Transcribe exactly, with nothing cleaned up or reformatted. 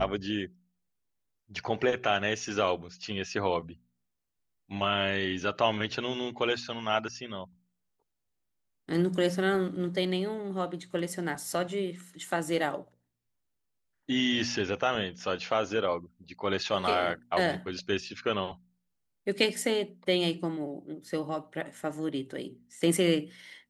de, de completar, né, esses álbuns, tinha esse hobby. Mas atualmente eu não, não coleciono nada assim, não. Eu não coleciono, não tem nenhum hobby de colecionar, só de, de fazer algo. Isso, exatamente, só de fazer algo, de colecionar Que, alguma ah, coisa específica, não. e o que que você tem aí como o seu hobby pra- favorito aí? Sem ser